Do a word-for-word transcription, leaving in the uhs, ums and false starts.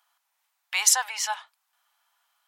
Besserwisser.